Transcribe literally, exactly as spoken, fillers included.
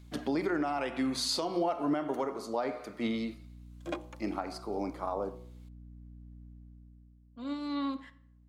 Believe it or not, I do somewhat remember what it was like to be in high school and college. Mm,